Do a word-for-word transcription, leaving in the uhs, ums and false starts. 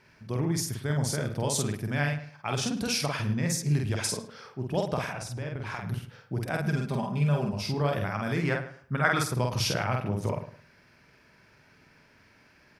ضروري استخدام وسائل التواصل الاجتماعي علشان تشرح للناس اللي بيحصل وتوضح أسباب الحجر وتقدم الطمأنينة والمشورة العملية من أجل استباق الشائعات والذعر.